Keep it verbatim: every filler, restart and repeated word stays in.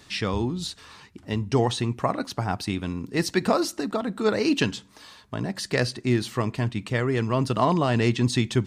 shows, endorsing products perhaps even. It's because they've got a good agent. My next guest is from County Kerry and runs an online agency to